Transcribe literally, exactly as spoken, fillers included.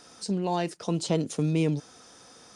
Some live content from me and